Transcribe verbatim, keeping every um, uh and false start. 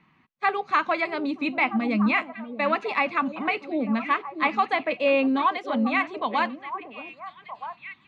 ถ้าลูกค้าเขายังจะมีฟีดแบ็กมาอย่างเงี้ยแปลว่าที่ไอทำไม่ถูกนะคะไอเข้าใจไปเองเนาะในส่วนเนี้ยที่บอกว่า